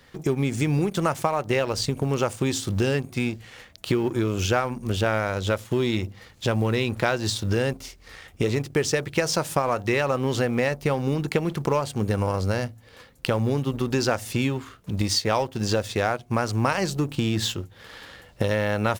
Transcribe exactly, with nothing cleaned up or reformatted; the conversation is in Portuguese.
Eu me vi muito na fala dela, assim como eu já fui estudante, que eu, eu já, já, já fui, já morei em casa de estudante, e a gente percebe que essa fala dela nos remete ao mundo que é muito próximo de nós, né? Que é o mundo do desafio, de se autodesafiar, mas mais do que isso, é, na